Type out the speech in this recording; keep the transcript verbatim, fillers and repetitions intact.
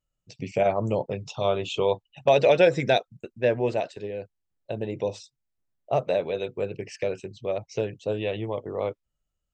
To be fair, I'm not entirely sure, but I, d- I don't think that there was actually a, a mini boss up there where the where the big skeletons were. So so yeah, you might be right.